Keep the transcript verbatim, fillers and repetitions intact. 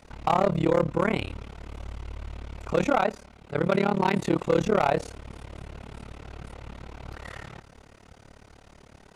of your brain. Close your eyes. Everybody online too, close your eyes.